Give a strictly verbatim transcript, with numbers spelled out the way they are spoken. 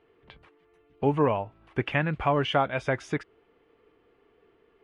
Overall, the Canon PowerShot S X six